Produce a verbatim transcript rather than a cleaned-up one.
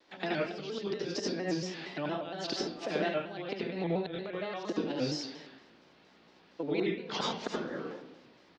And I was with the Simmons, and all that's just fed up like anybody else does. But we need comfort.